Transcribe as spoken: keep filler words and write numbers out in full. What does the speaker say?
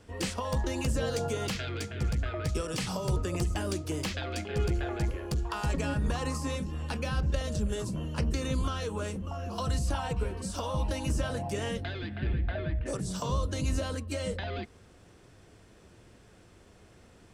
This whole thing is elegant. Yo, this whole thing is elegant. I got medicine, I got Benjamins. I did it my way. Oh, this high grade. This whole thing is elegant. Yo, this whole thing is elegant.